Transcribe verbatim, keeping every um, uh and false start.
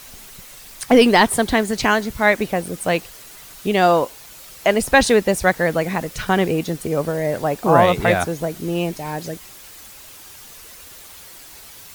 I think that's sometimes the challenging part, because it's like, you know, and especially with this record, like I had a ton of agency over it. Like all right, the parts yeah. was like me and Dad, like